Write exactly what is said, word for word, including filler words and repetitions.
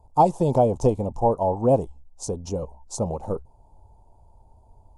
"I think I have taken a part already," said Joe, somewhat hurt.